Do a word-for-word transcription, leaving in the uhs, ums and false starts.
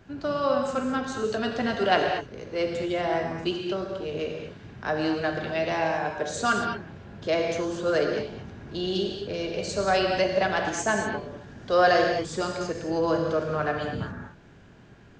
Todo en forma absolutamente natural. Eh, De hecho, ya hemos visto que ha habido una primera persona que ha hecho uso de ella y eh, eso va a ir desdramatizando toda la discusión que se tuvo en torno a la misma.